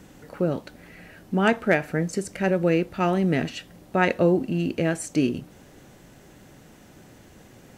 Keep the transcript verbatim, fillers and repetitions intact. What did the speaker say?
quilt. My preference is Cutaway Poly Mesh by O E S D.